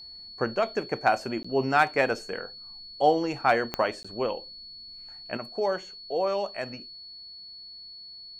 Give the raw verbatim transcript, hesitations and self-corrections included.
Productive capacity will not get us there. Only higher prices will. And of course, oil and the